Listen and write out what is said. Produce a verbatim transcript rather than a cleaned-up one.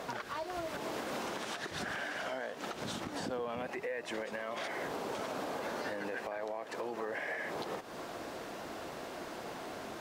I don't know. Alright, so I'm at the edge right now. And if I walked over